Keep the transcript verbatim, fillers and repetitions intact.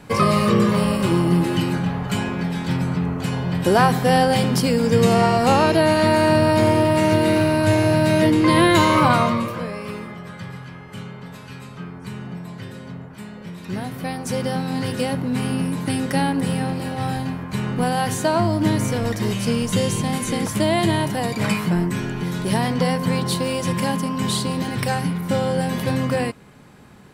Well, I fell into the water. Now I'm free. My friends, they don't really get me, think I'm the only one. Well, I sold my soul to Jesus, and since then I've had no fun. Behind every tree is a cutting machine and a kite falling from grace.